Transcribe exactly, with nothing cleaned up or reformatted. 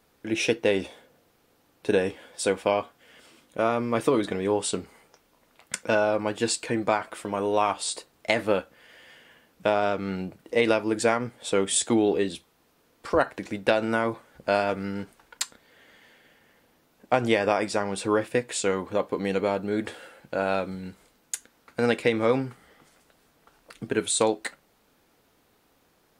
really shit day today so far. Um, I thought it was going to be awesome. Um, I just came back from my last ever um, A-level exam, so school is practically done now. Um, and yeah, that exam was horrific, so that put me in a bad mood. Um, and then I came home, a bit of a sulk,